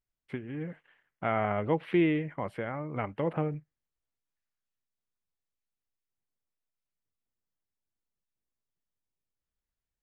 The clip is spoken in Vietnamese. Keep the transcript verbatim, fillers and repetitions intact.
Phí à, gốc phi họ sẽ làm tốt hơn.